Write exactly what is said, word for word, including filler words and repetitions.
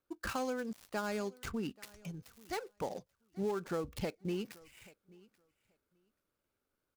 color and style tweaks and simple wardrobe techniques